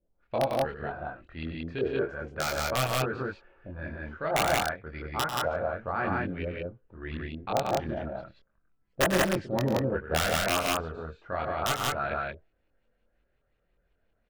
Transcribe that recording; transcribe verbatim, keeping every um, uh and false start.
phosphorus, P D two, that's diphosphorus, and then try for the oxide, trying we have three oxygen atoms. That makes one more diphosphorus trioxide.